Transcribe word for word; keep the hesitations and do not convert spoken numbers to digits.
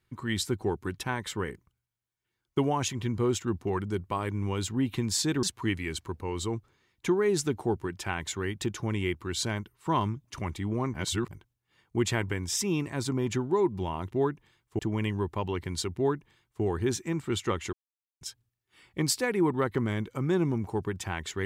increase the corporate tax rate. The Washington Post reported that Biden was reconsidering his previous proposal to raise the corporate tax rate to twenty-eight percent from twenty-one percent, which had been seen as a major roadblock for winning Republican support for his infrastructure. Instead, he would recommend a minimum corporate tax rate